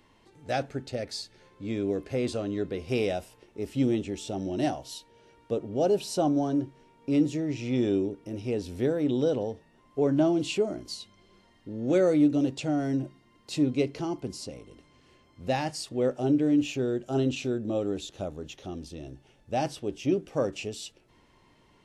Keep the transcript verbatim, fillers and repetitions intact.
That protects you or pays on your behalf if you injure someone else. But what if someone injures you and has very little or no insurance? Where are you going to turn to get compensated? That's where underinsured, uninsured motorist coverage comes in. That's what you purchase